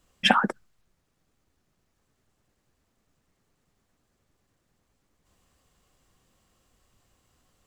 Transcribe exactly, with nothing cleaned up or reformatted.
啥的。